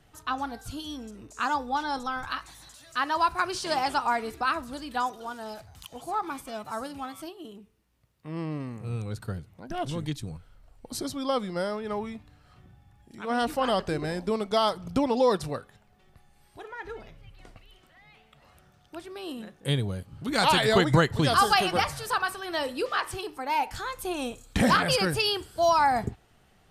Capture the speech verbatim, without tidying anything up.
I want a team. I don't want to learn. I, I know I probably should as an artist, but I really don't want to record myself. I really want a team. Mm. Mm, that's crazy. I got you. We'll get you one. Well, since we love you, man, you know, we you gonna I mean, have fun out there, people. man. Doing the God, doing the Lord's work. What am I doing? What you mean? Anyway, we gotta take right, a quick yo, break, please. Oh wait, if that's you talking about Selena, you my team for that content. Damn, I need a team for